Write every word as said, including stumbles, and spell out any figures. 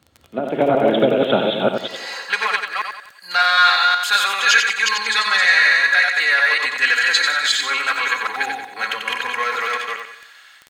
Να είστε καλά, καλησπέρα σας. Λοιπόν, να σας ρωτήσω και ποιος νομίζαμε μετά και από την τελευταία συνάντηση του Έλληνα Πρωθυπουργού με τον Τούρκο Πρόεδρο